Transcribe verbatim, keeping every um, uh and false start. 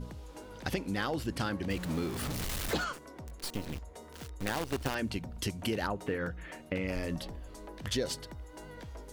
I think now's the time to make a move. Excuse me. Now's the time to, to get out there and just